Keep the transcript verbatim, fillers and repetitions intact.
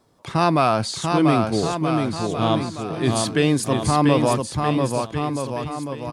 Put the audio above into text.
Palma swimming pool. Swimming pool. It's Spain's La Palma.